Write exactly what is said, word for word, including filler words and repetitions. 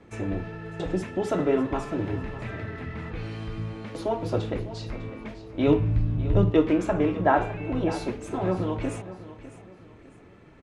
Já fui expulsa do banheiro masculino. Eu sou uma pessoa diferente. E eu, eu, eu tenho que saber lidar com isso, senão eu vou enlouquecer.